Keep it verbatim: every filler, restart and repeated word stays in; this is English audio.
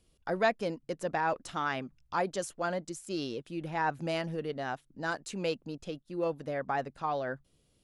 I reckon it's about time. I just wanted to see if you'd have manhood enough not to make me take you over there by the collar.